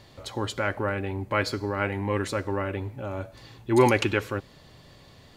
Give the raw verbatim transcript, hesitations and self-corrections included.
It's horseback riding, bicycle riding, motorcycle riding. Uh, it will make a difference.